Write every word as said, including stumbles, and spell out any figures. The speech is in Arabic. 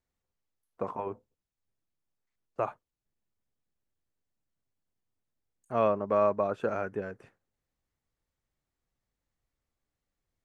تقوي. صح. اه انا ب- بعشقها دي عادي.